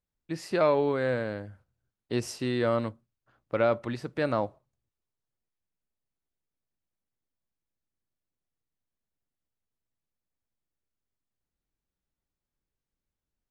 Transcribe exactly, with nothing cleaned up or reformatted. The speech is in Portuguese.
Policial é esse ano para Polícia Penal.